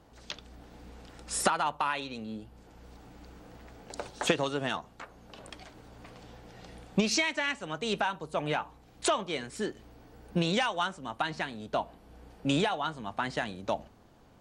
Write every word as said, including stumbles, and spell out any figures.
杀到八一零一。所以，投资朋友，你现在站在什么地方不重要，重点是你要往什么方向移动，你要往什么方向移动。